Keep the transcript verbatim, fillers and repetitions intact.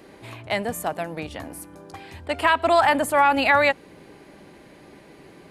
in the southern regions. The capital and the surrounding area